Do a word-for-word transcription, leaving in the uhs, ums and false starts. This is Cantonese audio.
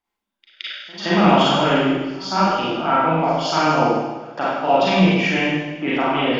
請問我想去沙田亞公角山路突破青田村要搭咩車